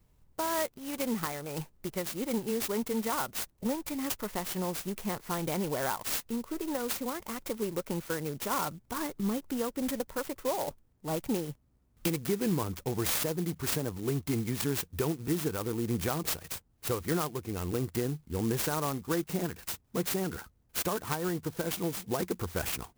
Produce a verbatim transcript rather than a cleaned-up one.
But you didn't hire me, because you didn't use LinkedIn Jobs. LinkedIn has professionals you can't find anywhere else, including those who aren't actively looking for a new job, but might be open to the perfect role, like me. In a given month, over seventy percent of LinkedIn users don't visit other leading job sites. So if you're not looking on LinkedIn, you'll miss out on great candidates, like Sandra. Start hiring professionals like a professional.